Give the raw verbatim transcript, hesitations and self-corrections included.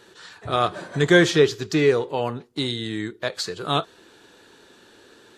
uh, negotiated the deal on E U exit. Uh,